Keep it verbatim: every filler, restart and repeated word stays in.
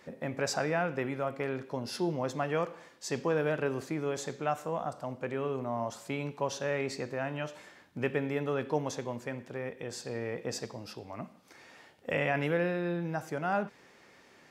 empresarial, debido a que el consumo es mayor, se puede ver reducido ese plazo hasta un periodo de unos cinco, seis, siete años, dependiendo de cómo se concentre ese, ese consumo, ¿no? Eh, a nivel nacional,